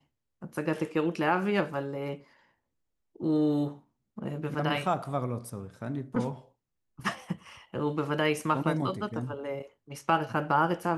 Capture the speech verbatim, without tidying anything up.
הצגת היכרות לאבי, אבל אה, הוא אה, גם בוודאי, לך כבר לא צריך, אני פה. הוא בוודאי ישמח שומעים לעשות אותי, זאת, כן? אבל אה, מספר אחד בארץ,